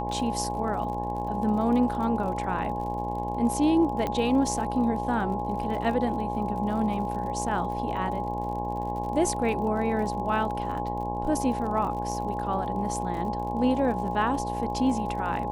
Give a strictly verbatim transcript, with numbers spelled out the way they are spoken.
Chief Squirrel of the Moaning Congo tribe, and seeing that Jane was sucking her thumb and could evidently think of no name for herself, he added, "This great warrior is Wildcat, Pussy for Rocks, we call it in this land, leader of the vast Fatizi tribe,